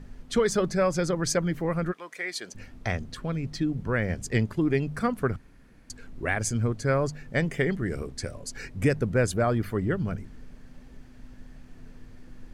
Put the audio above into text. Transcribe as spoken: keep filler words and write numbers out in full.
Choice Hotels has over seventy-four hundred locations and twenty-two brands, including Comfort, Radisson Hotels, and Cambria Hotels. Get the best value for your money.